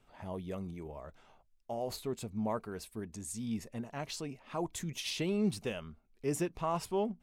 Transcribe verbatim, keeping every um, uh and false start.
how young you are, all sorts of markers for disease, and actually how to change them. Is it possible?